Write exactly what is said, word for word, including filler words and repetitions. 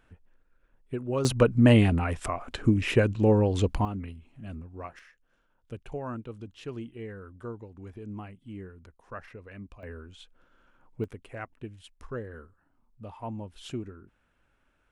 It was but man, I thought, who shed laurels upon me, and the rush, the torrent of the chilly air gurgled within my ear the crush of empires, with the captive's prayer, the hum of suitors.